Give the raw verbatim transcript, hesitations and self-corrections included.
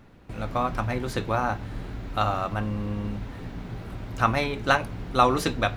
แล้วก็ทำให้รู้สึกว่าเอ่อมันทำให้ร่างเรารู้สึกแบบ